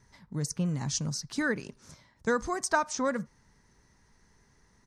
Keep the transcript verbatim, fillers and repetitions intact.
risking national security. The report stopped short of